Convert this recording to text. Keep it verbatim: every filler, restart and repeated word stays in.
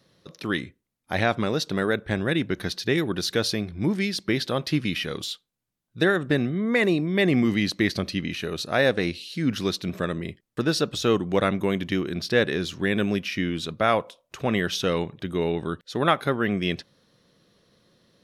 three. I have my list and my red pen ready because today we're discussing movies based on T V shows. There have been many, many movies based on T V shows. I have a huge list in front of me. For this episode, what I'm going to do instead is randomly choose about twenty or so to go over. So we're not covering the entire